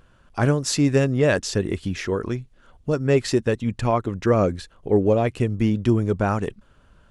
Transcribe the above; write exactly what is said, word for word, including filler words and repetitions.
"I don't see then yet," said Ikey shortly. "What makes it that you talk of drugs, or what I can be doing about it?"